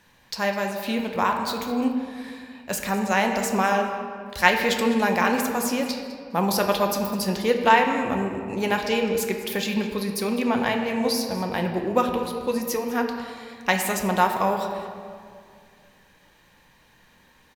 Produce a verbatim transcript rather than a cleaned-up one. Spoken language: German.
teilweise viel mit Warten zu tun. Es kann sein, dass mal drei, vier Stunden lang gar nichts passiert. Man muss aber trotzdem konzentriert bleiben. Man, je nachdem, es gibt verschiedene Positionen, die man einnehmen muss. Wenn man eine Beobachtungsposition hat, heißt das, man darf auch